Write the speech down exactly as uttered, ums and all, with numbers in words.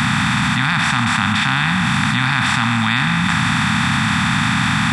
You have some sunshine, you have some wind.